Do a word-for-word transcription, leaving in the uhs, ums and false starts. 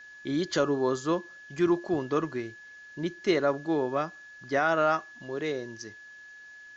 iyicarubozo ry'urukundo rwe n'iterabwoba byaramurenze